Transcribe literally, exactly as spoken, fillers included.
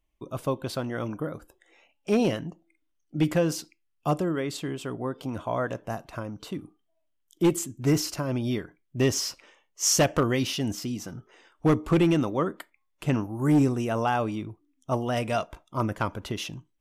a focus on your own growth. And because other racers are working hard at that time too. It's this time of year, this separation season, where putting in the work can really allow you a leg up on the competition.